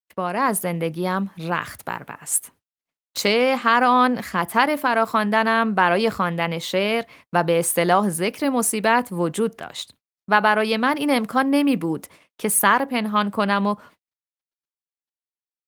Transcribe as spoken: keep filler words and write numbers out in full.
باره از زندگیم رخت بربست. چه هر آن خطر فراخواندنم برای خواندن شعر و به اصطلاح ذکر مصیبت وجود داشت و برای من این امکان نمی بود که سر پنهان کنم و